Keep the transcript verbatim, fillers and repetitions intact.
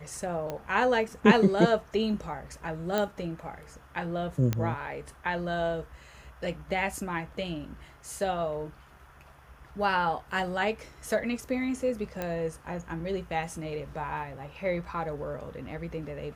So I like, I love theme parks. I love theme parks. I love mm-hmm. rides. I love, like, that's my thing. So while I like certain experiences because I, I'm really fascinated by, like, Harry Potter world and everything that they've